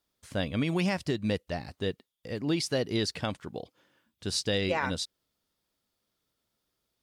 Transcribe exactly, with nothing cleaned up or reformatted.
thing. I mean, we have to admit that, that at least that is comfortable to stay yeah. in a